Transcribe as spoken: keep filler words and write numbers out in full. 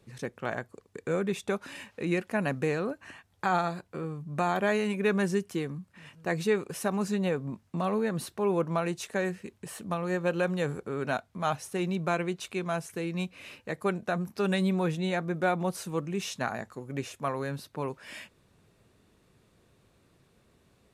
řekla. Jako, jo, když to Jirka nebyl a Bára je někde mezi tím. Mm. Takže samozřejmě malujeme spolu od malička, maluje vedle mě, má stejný barvičky, má stejný, jako tam to není možné, aby byla moc odlišná, jako když malujeme spolu.